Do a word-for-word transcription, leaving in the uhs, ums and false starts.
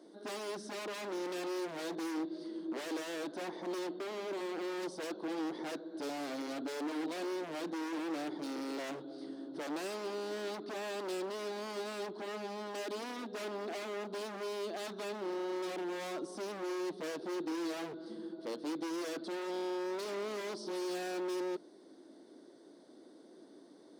استيسر من الهدي ولا تحلقوا رؤوسكم حتى يبلغ الهدي محله فمن كان منكم مريضا أو به أذى من رأسه ففدية ففدية من صيام